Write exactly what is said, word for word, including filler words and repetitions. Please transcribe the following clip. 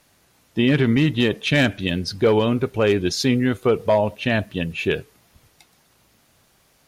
The intermediate champions go on to play the Senior Football Championship.